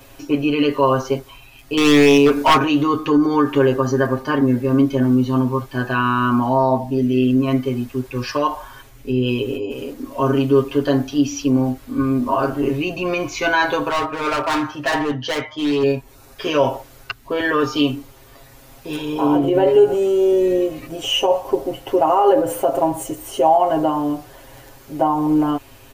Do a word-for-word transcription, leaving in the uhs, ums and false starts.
spedire le cose e ho ridotto molto le cose da portarmi, ovviamente non mi sono portata mobili, niente di tutto ciò, e ho ridotto tantissimo, mh, ho ridimensionato proprio la quantità di oggetti che ho, quello sì. E... a livello di, di shock culturale, questa transizione da, da un